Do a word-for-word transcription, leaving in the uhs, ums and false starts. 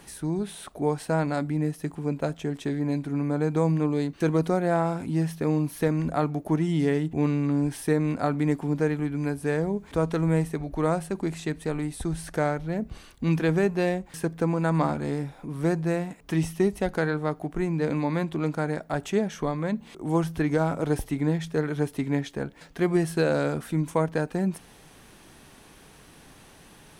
Iisus, cu osana, bine este cuvântat cel ce vine într-un numele Domnului. Sărbătoarea este un semn al bucuriei, un semn al binecuvântării lui Dumnezeu. Toată lumea este bucuroasă, cu excepția lui Iisus, care întrevede săptămâna mare, vede tristețea care îl va cuprinde în momentul în care aceiași oameni vor striga: răstignește-l, răstignește-l. Trebuie să fim foarte atenți.